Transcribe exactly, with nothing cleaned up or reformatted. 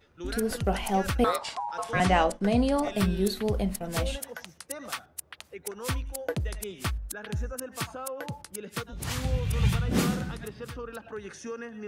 Tools for Health page, find out manual and useful information. Económico de aquello. Las recetas del pasado y el status quo no nos van a ayudar a crecer sobre las proyecciones.